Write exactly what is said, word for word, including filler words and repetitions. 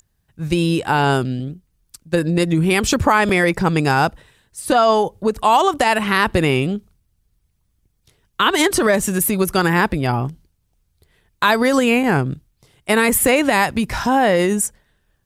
the um, the New Hampshire primary coming up. So with all of that happening, I'm interested to see what's going to happen, y'all. I really am. And I say that because